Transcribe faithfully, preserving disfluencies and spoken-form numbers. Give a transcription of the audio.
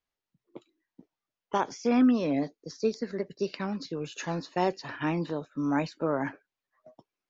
That same year, the seat of Liberty County was transferred to Hinesville from Riceboro.